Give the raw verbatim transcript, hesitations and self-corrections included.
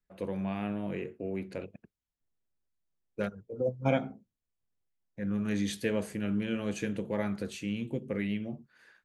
romano e, o italiano. E non esisteva fino al millenovecentoquarantacinque, primo,